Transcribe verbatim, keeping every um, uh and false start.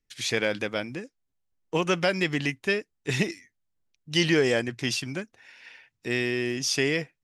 herhalde bende. O da benle birlikte geliyor yani peşimden. Ee, şeye